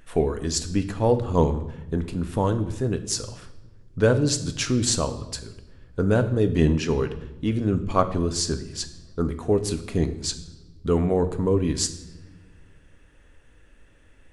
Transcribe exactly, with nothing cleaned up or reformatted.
For is to be called home and confined within itself. That is the true solitude, and that may be enjoyed even in populous cities and the courts of kings, though more commodious